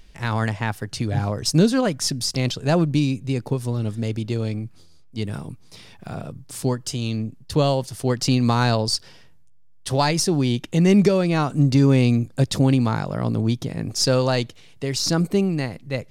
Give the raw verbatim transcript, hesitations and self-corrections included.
hour and a half or two hours. And those are like substantially, that would be the equivalent of maybe doing, you know, uh, fourteen, twelve to fourteen miles twice a week, and then going out and doing a twenty miler on the weekend. So like there's something that, that